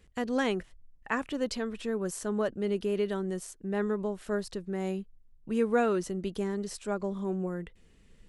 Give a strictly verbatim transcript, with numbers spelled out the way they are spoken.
At length, after the temperature was somewhat mitigated on this memorable first of May, we arose and began to struggle homeward.